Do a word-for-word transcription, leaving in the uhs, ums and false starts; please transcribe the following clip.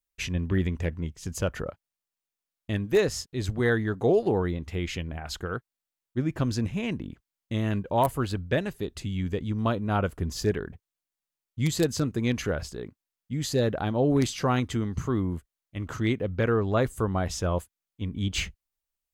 and breathing techniques, et cetera. And this is where your goal orientation, asker, really comes in handy and offers a benefit to you that you might not have considered. You said something interesting. You said, I'm always trying to improve and create a better life for myself in each